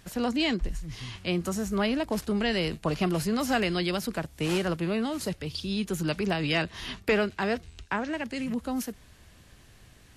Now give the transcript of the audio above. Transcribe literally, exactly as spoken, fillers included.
los dientes. Uh-huh. Entonces no hay la costumbre de, por ejemplo, si uno sale, no lleva su cartera, lo primero, no, su espejito, su lápiz labial, pero a ver, abre la cartera y busca un cepillo